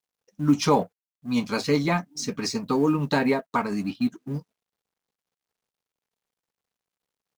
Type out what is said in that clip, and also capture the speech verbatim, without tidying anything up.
luchó, mientras ella se presentó voluntaria para dirigir un